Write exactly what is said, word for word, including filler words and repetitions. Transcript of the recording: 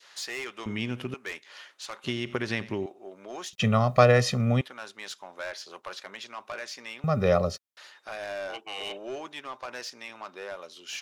sei, eu domino tudo bem. Só que, por exemplo, o Must não aparece muito nas minhas conversas, ou praticamente não aparece em nenhuma delas. É, uhum. O Old não aparece em nenhuma delas, o